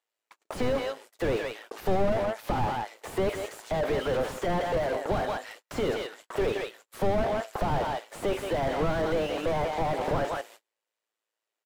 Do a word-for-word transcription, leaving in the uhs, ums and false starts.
two, three, four, five, six, every little step, and one, two, three, four, five, six, and running man, and one.